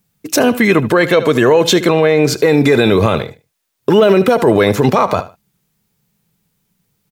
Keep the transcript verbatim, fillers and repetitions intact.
Time for you to break up with your old chicken wings and get a new honey. Lemon pepper wing from Papa.